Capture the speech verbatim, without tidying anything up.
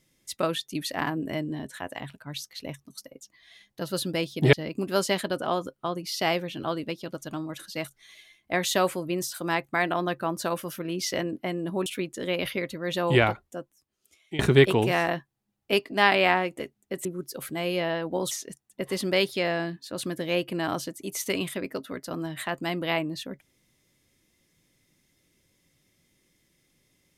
iets positiefs aan en uh, het gaat eigenlijk hartstikke slecht nog steeds. Dat was een beetje... Dus, ja. uh, ik moet wel zeggen dat al, al die cijfers en al die... Weet je wel, dat er dan wordt gezegd... Er is zoveel winst gemaakt, maar aan de andere kant zoveel verlies. En, en Wall Street reageert er weer zo ja. op. Dat, dat, Ingewikkeld. Ik, uh, ik, nou ja, het, het moet... Of nee, uh, Wall Street... Het, het is een beetje zoals met rekenen. Als het iets te ingewikkeld wordt, dan uh, gaat mijn brein een soort...